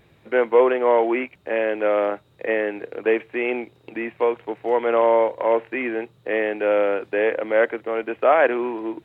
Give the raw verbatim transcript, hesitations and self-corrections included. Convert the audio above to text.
been voting all week, and uh, and they've seen these folks performing all all season, and uh, they, America's going to decide who,